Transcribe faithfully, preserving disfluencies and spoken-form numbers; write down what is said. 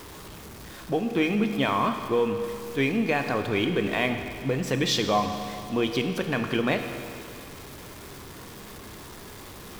Bốn tuyến buýt nhỏ gồm tuyến ga tàu thủy Bình An, bến xe buýt Sài Gòn mười chín phẩy năm ki lô mét,